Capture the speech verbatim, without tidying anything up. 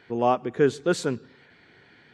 a lot because, listen,